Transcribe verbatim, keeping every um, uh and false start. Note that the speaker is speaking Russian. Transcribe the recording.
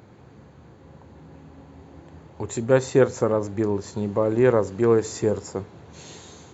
у тебя сердце разбилось не боли разбилось сердце